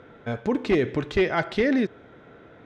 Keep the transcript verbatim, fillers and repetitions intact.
É, por quê? Porque aquele